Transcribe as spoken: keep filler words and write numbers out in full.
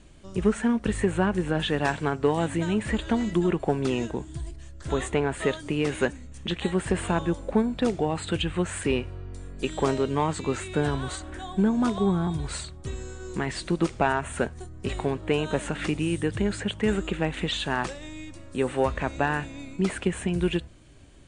E você não precisava exagerar na dose e nem ser tão duro comigo, pois tenho a certeza de que você sabe o quanto eu gosto de você, e quando nós gostamos, não magoamos. Mas tudo passa, e com o tempo essa ferida eu tenho certeza que vai fechar, e eu vou acabar me esquecendo de